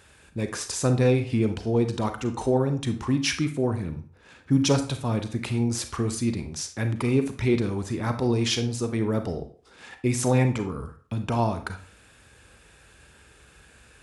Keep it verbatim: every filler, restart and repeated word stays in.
Next Sunday he employed Doctor Corin to preach before him, who justified the king's proceedings and gave Peto the appellations of a rebel, a slanderer, a dog,